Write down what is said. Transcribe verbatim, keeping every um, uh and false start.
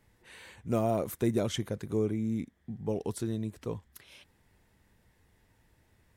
No a v tej ďalšej kategórii bol ocenený kto?